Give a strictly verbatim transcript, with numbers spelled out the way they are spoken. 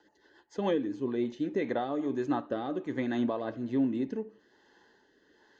São eles o leite integral e o desnatado, que vem na embalagem de um litro.